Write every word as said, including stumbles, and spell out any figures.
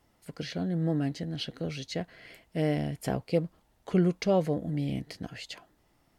w określonym momencie naszego życia całkiem kluczową umiejętnością.